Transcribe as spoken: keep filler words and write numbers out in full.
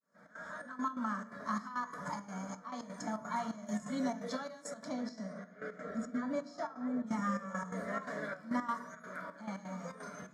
Mama, aha, I tell I it's been a joyous occasion. It's not a show. Now,